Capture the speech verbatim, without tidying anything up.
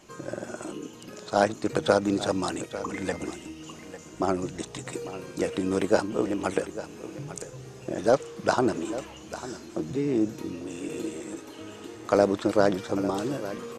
සාහිත්‍ය ප්‍රසාදින සම්මානය මට ලැබුණා. මහනුවර දිස්ත්‍රික්කේ යටින් නෝරික හම්බ වුණේ මට මට දහනවය. දහනවය. මේ කලාබුත් රාජ්‍ය සම්මාන